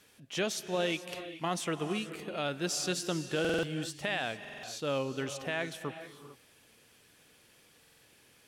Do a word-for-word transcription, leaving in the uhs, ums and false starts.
Just like Monster of the Week, uh, this system does use tags. So there's tags for